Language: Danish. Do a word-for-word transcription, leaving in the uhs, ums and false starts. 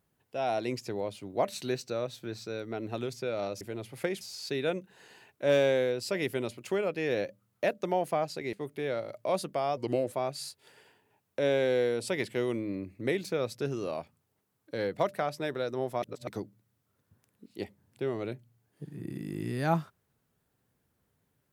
Der er links til vores watchliste også, hvis øh, man har lyst til at finde os på Facebook. Se den. Øh, så kan I finde os på Twitter, det er at The Morfars. Så kan I Facebook, det er også bare The Morfars. Øh, så kan I skrive en mail til os, det hedder øh, podcast snabel-a the morfars punktum d k. Ja, det var med det. Ja.